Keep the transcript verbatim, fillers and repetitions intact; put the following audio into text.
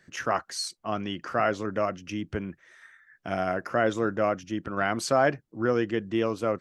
trucks on the Chrysler, Dodge, Jeep, and uh, Chrysler, Dodge, Jeep, and Ram side. Really good deals out